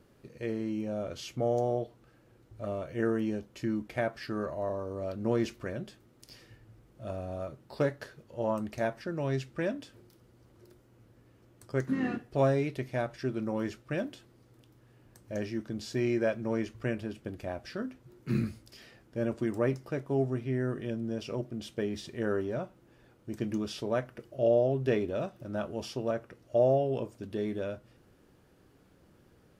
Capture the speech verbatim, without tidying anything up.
a uh, small uh, area to capture our uh, noise print. Uh, click on Capture Noise Print. Click yeah. Play to capture the noise print. As you can see, that noise print has been captured. Then if we right-click over here in this open space area, we can do a Select All Data, and that will select all of the data